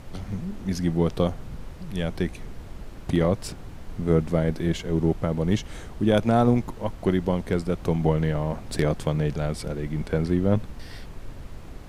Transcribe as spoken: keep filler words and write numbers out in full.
izgi volt a játékpiac, worldwide és Európában is. Ugye hát nálunk akkoriban kezdett tombolni a cé hatvannégy láz elég intenzíven.